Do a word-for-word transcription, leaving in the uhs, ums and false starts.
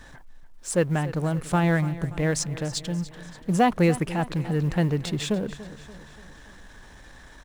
said Magdalen, firing at the bare suggestion, exactly as the captain had intended she should.